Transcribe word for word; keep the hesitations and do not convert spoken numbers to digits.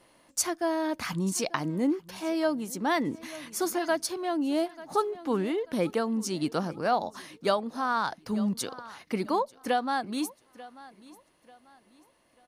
차가 다니지 않는 폐역이지만 소설가 최명희의 혼불 배경지이기도 하고요. 영화 동주, 그리고 드라마 미스